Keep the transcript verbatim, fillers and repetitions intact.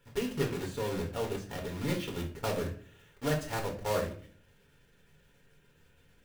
They took it as song that Elvis had initially covered, Let's Have a Party.